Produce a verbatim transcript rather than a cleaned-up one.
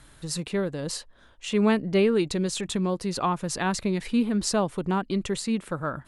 To secure this, she went daily to Mister Tumulty's office asking if he himself would not intercede for her.